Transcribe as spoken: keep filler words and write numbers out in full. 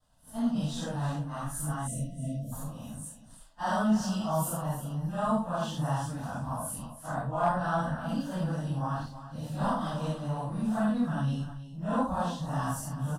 and make sure that you're maximizing meaningful gains. L M T also has a no questions asked refund policy. Try watermelon or any flavor that you want. If you don't like it, they will refund your money. No questions asked.